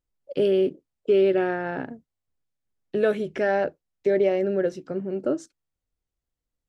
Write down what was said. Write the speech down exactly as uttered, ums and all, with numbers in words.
eh, que era lógica, teoría de números y conjuntos.